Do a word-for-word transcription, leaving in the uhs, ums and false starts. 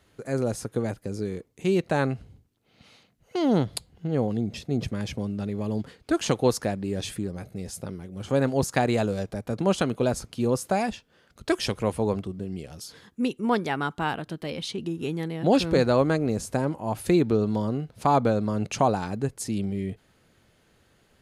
Ez lesz a következő héten. Hmm, jó, nincs, nincs más mondani valóm. Tök sok Oscar-díjas filmet néztem meg most, vagy nem Oscar jelöltet. Tehát most, amikor lesz a kiosztás, akkor tök sokról fogom tudni, hogy mi az. Mi? Mondjál már párat a teljességigénye nélkül. Most például megnéztem a Fabelman, Fabelman család című